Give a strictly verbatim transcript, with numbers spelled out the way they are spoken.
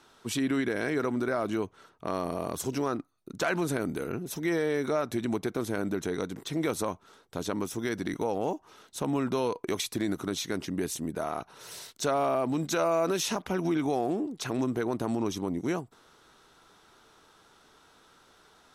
혹시 일요일에 여러분들의 아주 어, 소중한 짧은 사연들, 소개가 되지 못했던 사연들 저희가 좀 챙겨서 다시 한번 소개해드리고 선물도 역시 드리는 그런 시간 준비했습니다. 자, 문자는 샵팔구일공, 장문 백 원, 단문 오십 원이고요.